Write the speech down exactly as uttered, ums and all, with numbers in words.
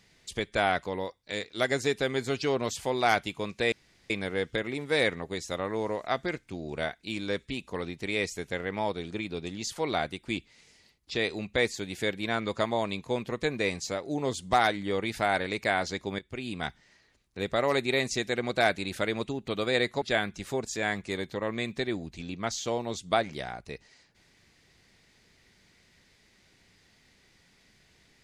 spettacolo. Eh, la Gazzetta del Mezzogiorno, sfollati container per l'inverno, questa è la loro apertura. Il Piccolo di Trieste, terremoto, il grido degli sfollati. Qui c'è un pezzo di Ferdinando Camoni in controtendenza: uno sbaglio rifare le case come prima. Le parole di Renzi ai terremotati, rifaremo tutto, dovere coccianti, forse anche elettoralmente utili, ma sono sbagliate.